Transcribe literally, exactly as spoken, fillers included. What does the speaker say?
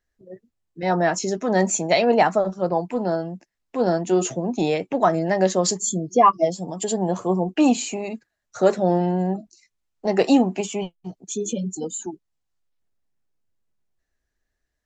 没有没有，其实不能请假，因为两份合同不能不能就是重叠，不管你那个时候是请假还是什么，就是你的合同必须合同那个义务必须提前结束。